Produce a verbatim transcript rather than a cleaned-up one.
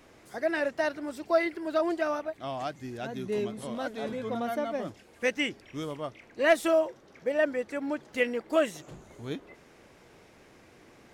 Agana retard musu ko yinti musa unja wabe. Oh, adi adi comment. Oh, comment ça s'appelle? Petit. Oui, papa. Laisse Belem bete mu tenir cause. Oui.